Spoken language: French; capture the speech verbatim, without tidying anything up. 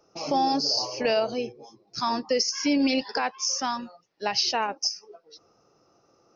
Fonce Fleury, trente-six mille quatre cents La Châtre